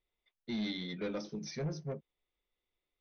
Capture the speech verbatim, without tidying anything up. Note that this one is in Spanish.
Y lo de las funciones me